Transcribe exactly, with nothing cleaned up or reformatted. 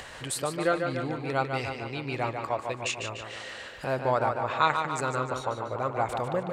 دوستان میرم بیرون، میرم مهمونی، میرم کافه میشینم با آدم حرف میزنم، با خانوادم رفت آمد